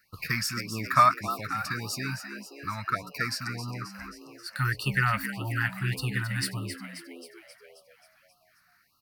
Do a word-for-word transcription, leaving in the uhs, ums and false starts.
cases being caught in fucking Tennessee. No one caught the cases no more. Let's go kick it off. Mac, what are you taking on this one?